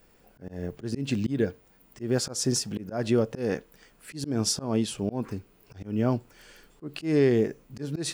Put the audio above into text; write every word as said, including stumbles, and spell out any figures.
É, o presidente Lira teve essa sensibilidade, eu até fiz menção a isso ontem, na reunião, porque desde esse